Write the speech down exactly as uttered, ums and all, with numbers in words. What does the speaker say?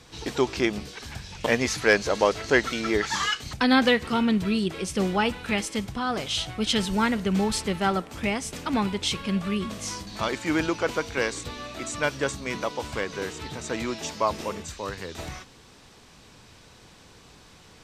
It took him and his friends about thirty years. Another common breed is the white-crested Polish, which is one of the most developed crests among the chicken breeds. Uh, if you will look at the crest, it's not just made up of feathers. It has a huge bump on its forehead.